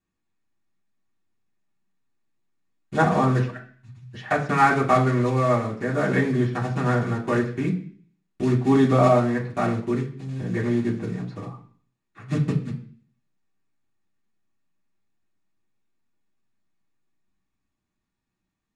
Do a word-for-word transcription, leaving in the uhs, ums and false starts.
لا هو مش مش حاسس ان انا عايز اتعلم لغة زيادة. الانجليش انا حاسس ان انا أنا كويس فيه، والكوري بقى انا نفسي اتعلم كوري، جميل جدا يعني بصراحة.